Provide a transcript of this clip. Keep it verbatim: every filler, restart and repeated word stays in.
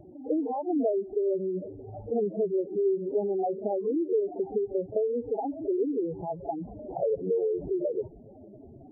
We haven't made things in public use in an hotel usually for people, so we should absolutely have them. I have no idea.